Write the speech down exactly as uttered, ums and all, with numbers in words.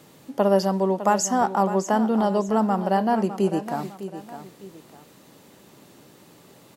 per desenvolupar-se al voltant d'una doble membrana lipídica.